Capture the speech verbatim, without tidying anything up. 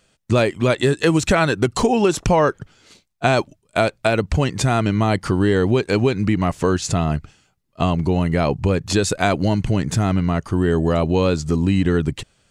Like, like it, it was kind of the coolest part at, at at a point in time in my career. It wouldn't be my first time um, going out, but just at one point in time in my career where I was the leader, the